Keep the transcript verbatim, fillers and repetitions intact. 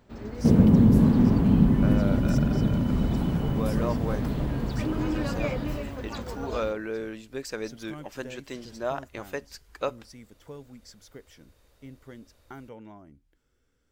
Euh, ou alors ouais. Et du coup euh, le use bug ça va être de en fait jeter une dina et en fait hop